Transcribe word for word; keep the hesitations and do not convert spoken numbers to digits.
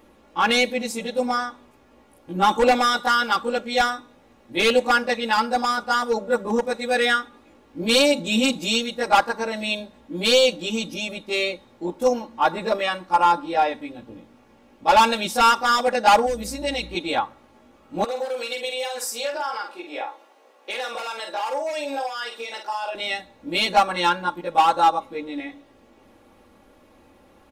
අනේ පිටි සිටුතුමා, නකුල මාතා, නකුල පියා, වේලුකණ්ඨකි නන්ද මාතාව, උග්‍ර ගෘහපතිවරයා මේ ගිහි ජීවිත ගත කරමින් මේ ගිහි ජීවිතේ උතුම් අධිගමයන් කරා ගියාය පිංගතුනි. බලන්න විසාකාවට දරුවෝ විසි දෙනෙක් හිටියා. මුණුබුරු මිනිබිරියන් සිය ගාණක් හිටියා. එහෙනම් බලන්න දරුවෝ ඉන්නවායි කියන කාරණය මේ ගමන යන්න අපිට බාධාවක් වෙන්නේ නැහැ.